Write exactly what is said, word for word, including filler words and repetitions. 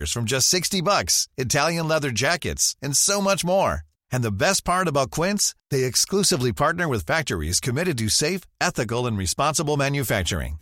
from just sixty bucks, Italian leather jackets, and so much more. And the best part about Quince, they exclusively partner with factories committed to safe, ethical, and responsible manufacturing.